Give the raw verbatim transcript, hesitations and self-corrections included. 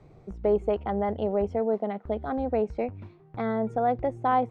It's basic. And then eraser, we're going to click on eraser and select the size